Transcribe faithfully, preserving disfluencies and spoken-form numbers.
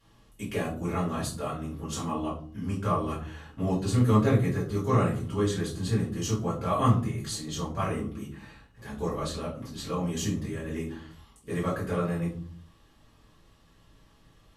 ikään kuin rangaistaan niin kuin samalla mitalla. Mutta se, mikä on tärkeää, että jo Koranikin tuo esille sitten sen, että jos joku antaa anteeksi, niin se on parempi, että hän korvaa sillä, sillä omia syntejään. Eli, eli vaikka tällainen